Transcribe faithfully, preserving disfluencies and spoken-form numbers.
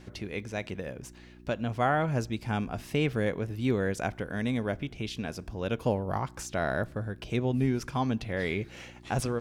to executives, but Navarro has become a favorite with viewers after earning a reputation as a political rock star for her cable news commentary. As a